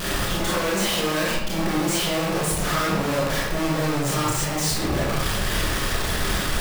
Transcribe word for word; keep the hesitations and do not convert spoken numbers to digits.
He tried to keep his hand was behind her, leaving his last hand screwed up.